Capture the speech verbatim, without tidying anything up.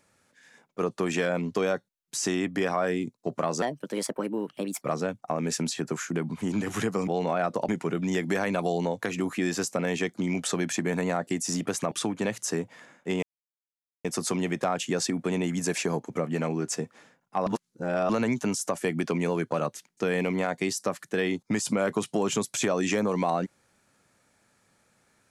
protože to, jak psi běhají po Praze, protože se pohybují nejvíc v Praze, ale myslím si, že to všude jinde bude volno a já to a mi podobný, jak běhají na volno. Každou chvíli se stane, že k mému psovi přiběhne nějaký cizí pes, absolutně nechci. Je něco, co mě vytáčí asi úplně nejvíc ze všeho, popravdě na ulici. Ale, ale není ten stav, jak by to mělo vypadat. To je jenom nějaký stav, který my jsme jako společnost přijali, že je normální.